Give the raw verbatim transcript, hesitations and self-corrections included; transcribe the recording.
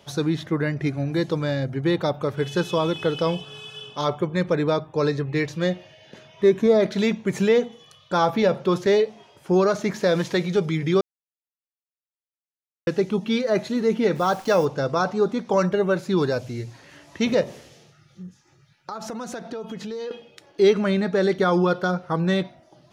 सभी स्टूडेंट ठीक होंगे। तो मैं विवेक आपका फिर से स्वागत करता हूं आपके अपने परिवार कॉलेज अपडेट्स में। देखिए एक्चुअली पिछले काफ़ी हफ्तों से फोर और सिक्स सेमेस्टर की जो वीडियो थे, क्योंकि एक्चुअली देखिए बात क्या होता है, बात ये होती है कंट्रोवर्सी हो जाती है। ठीक है, आप समझ सकते हो पिछले एक महीने पहले क्या हुआ था। हमने